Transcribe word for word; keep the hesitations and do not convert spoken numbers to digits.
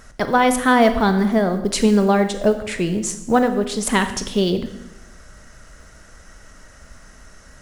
It lies high upon the hill between the large oak trees, one of which is half decayed.